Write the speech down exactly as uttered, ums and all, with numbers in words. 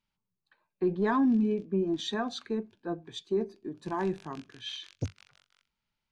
Ik jou my by in selskip dat bestiet út trije famkes.